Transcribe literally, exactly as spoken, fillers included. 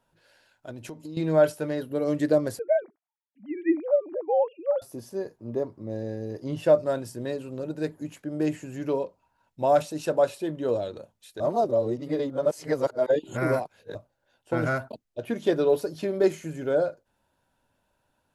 Hani çok iyi üniversite mezunları önceden mesela girdiğim üniversitesinde e, inşaat mühendisliği mezunları direkt üç bin beş yüz euro maaşla işe başlayabiliyorlardı. İşte ama da o ilgili nasıl yazar? Ha. Sonuçta Aha. Türkiye'de de olsa iki bin beş yüz euroya